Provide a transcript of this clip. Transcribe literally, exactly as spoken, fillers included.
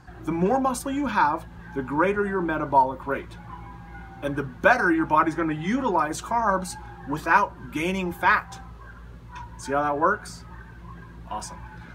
The more muscle you have, the greater your metabolic rate. And the better your body's going to utilize carbs without gaining fat. See how that works? Awesome.